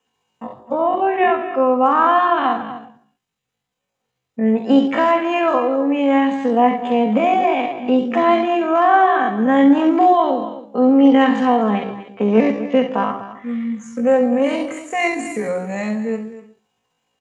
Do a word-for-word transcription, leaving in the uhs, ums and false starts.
暴力は、うん、怒りを生み出すだけで、怒りは何も生み出さないって言ってた。うん、それメイクセンスよね。